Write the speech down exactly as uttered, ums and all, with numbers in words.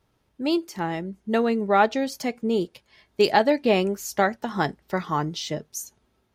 Meantime, knowing Roger's technique, the other gangs start the hunt for Han's ships.